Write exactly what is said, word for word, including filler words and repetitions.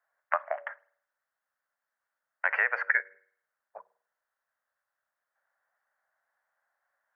par contre. Ok, parce que...